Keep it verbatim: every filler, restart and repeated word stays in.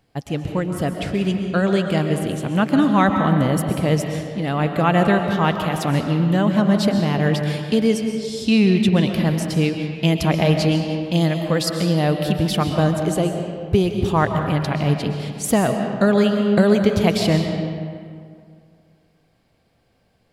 at the importance of treating early gum disease. I'm not going to harp on this because, you know, I've got other podcasts on it. You know how much it matters. It is huge when it comes to anti-aging, and of course, you know, keeping strong bones is a big part of anti-aging. So, early early detection